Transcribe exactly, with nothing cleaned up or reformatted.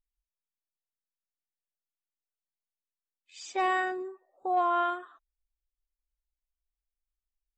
山花，